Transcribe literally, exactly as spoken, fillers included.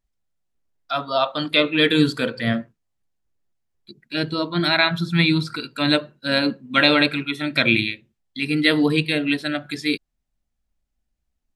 अब अपन calculator use करते हैं, तो अपन आराम से उसमें यूज मतलब बड़े बड़े कैलकुलेशन कर लिए। लेकिन जब वही कैलकुलेशन अब किसी